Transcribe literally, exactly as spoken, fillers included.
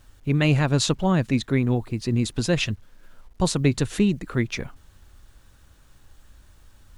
He may have a supply of these green orchids in his possession, possibly to feed the creature.